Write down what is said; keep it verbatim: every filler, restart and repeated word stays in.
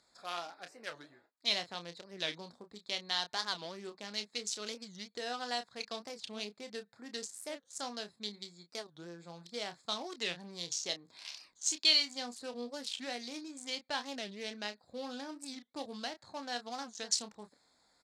sera assez merveilleux. Et la fermeture du lagon Tropicana n'a apparemment eu aucun effet sur les visiteurs. La fréquentation était de plus de sept cent neuf mille visiteurs de janvier à fin août dernier. Six Calaisiens seront reçus à l'Élysée par Emmanuel Macron lundi pour mettre en avant l'insertion professionnelle